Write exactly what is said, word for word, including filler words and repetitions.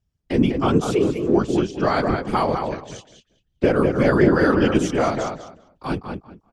and the unseen forces driving politics that are very rarely discussed on